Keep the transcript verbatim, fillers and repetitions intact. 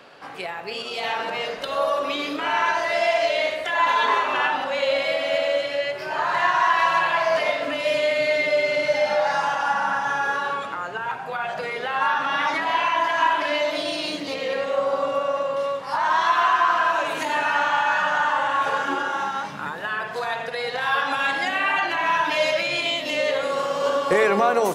Que había vuelto mi madre, estaba muerta de miedo. A las cuatro de la mañana me vinieron a avisar. A las cuatro de la mañana me vinieron. Hermanos.